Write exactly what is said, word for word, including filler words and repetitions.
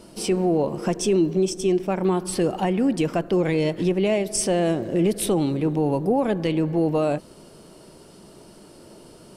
Всего хотим внести информацию о людях, которые являются лицом любого города, любого